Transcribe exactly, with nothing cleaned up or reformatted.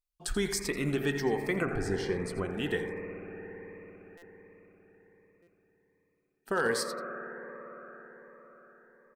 tweaks to individual finger positions when needed. First,